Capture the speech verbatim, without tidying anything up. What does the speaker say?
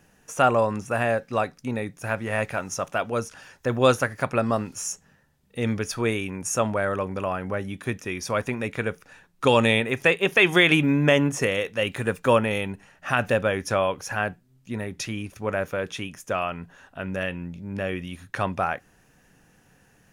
salons, the hair, like, you know, to have your hair cut and stuff. That was, there was like a couple of months in between somewhere along the line where you could do. So I think they could have gone in, if they if they really meant it, they could have gone in, had their Botox, had, you know, teeth, whatever, cheeks done, and then know that you could come back.